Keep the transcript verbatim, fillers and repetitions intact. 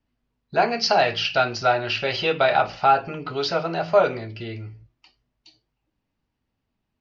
Lange Zeit stand seine Schwäche bei Abfahrten größeren Erfolgen entgegen.